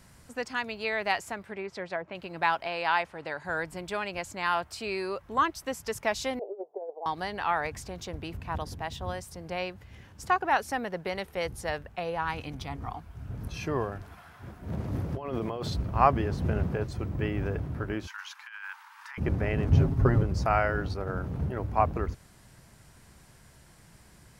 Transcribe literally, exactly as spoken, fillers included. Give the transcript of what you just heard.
It's the time of year that some producers are thinking about A I for their herds, and joining us now to launch this discussion is Dave Wallman, our Extension beef cattle specialist. And Dave, let's talk about some of the benefits of A I in general. Sure. One of the most obvious benefits would be that producers could take advantage of proven sires that are, you know, popular